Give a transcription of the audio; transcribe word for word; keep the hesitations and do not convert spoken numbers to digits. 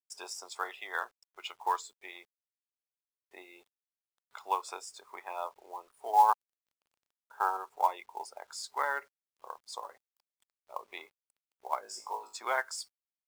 distance right here, which of course would be the closest if we have one, four, curve y equals x squared, or sorry, that would be y is equal to two x,